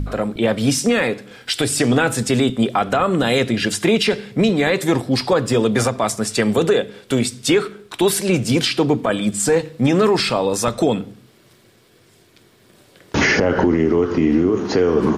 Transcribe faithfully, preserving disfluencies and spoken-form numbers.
и объясняет, что семнадцатилетний Адам на этой же встрече меняет верхушку отдела безопасности эм вэ дэ, то есть тех, кто следит, чтобы полиция не нарушала закон.